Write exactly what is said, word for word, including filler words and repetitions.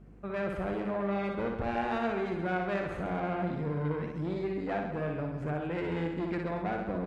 Versailles, non loin de Paris, à Versailles, il y a de longues allées, dignes dans ma